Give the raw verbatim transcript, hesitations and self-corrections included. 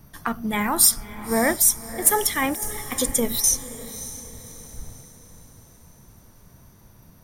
of nouns, verbs, and sometimes adjectives.